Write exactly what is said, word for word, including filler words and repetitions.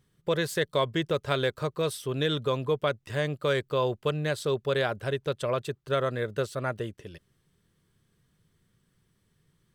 ପରେ ସେ କବି ତଥା ଲେଖକ ସୁନୀଲ ଗଙ୍ଗୋପାଧ୍ୟାୟଙ୍କ ଏକ ଉପନ୍ୟାସ ଉପରେ ଆଧାରିତ ଚଳଚ୍ଚିତ୍ରର ନିର୍ଦ୍ଦେଶନା ଦେଇଥିଲେ ।